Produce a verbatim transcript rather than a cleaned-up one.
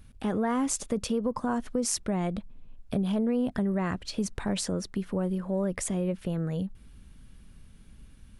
At last the tablecloth was spread, and Henry unwrapped his parcels before the whole excited family.